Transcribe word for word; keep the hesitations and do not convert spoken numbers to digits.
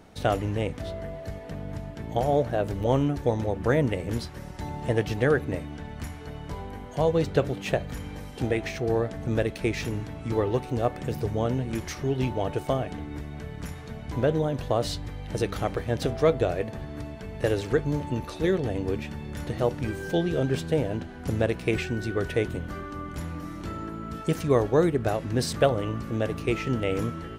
sounding names. All have one or more brand names and a generic name. Always double check to make sure the medication you are looking up is the one you truly want to find. Medline Plus has a comprehensive drug guide that is written in clear language to help you fully understand the medications you are taking. If you are worried about misspelling the medication name